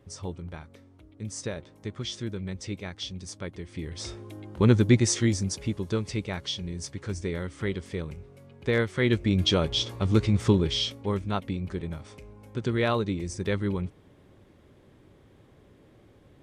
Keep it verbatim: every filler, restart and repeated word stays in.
hold them back. Instead, they push through them and take action despite their fears. One of the biggest reasons people don't take action is because they are afraid of failing. They are afraid of being judged, of looking foolish, or of not being good enough. But the reality is that everyone